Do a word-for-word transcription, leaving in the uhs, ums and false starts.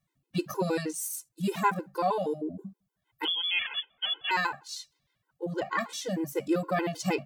because you have a goal about all the actions that you're going to take